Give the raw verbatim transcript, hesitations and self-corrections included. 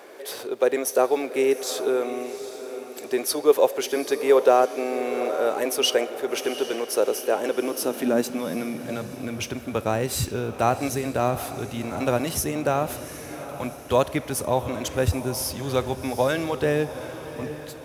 bei dem es darum geht, den Zugriff auf bestimmte Geodaten einzuschränken für bestimmte Benutzer, dass der eine Benutzer vielleicht nur in einem, in einem, in einem bestimmten Bereich Daten sehen darf, die ein anderer nicht sehen darf. Und dort gibt es auch ein entsprechendes Usergruppen-Rollenmodell. Und